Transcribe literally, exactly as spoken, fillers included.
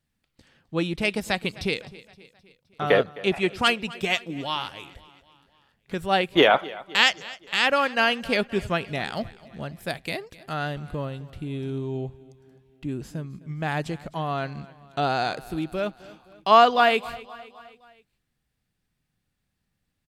Well, you take a second, too. Okay. Um, if you're trying to get wide. Because, like, yeah. add, add on nine characters right now. One second. I'm going to do some magic on uh, Cerebro. Or, like...